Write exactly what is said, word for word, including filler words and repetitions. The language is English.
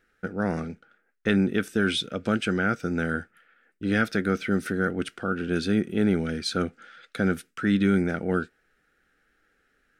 it wrong. And if there's a bunch of math in there, you have to go through and figure out which part it is anyway. So kind of pre-doing that work.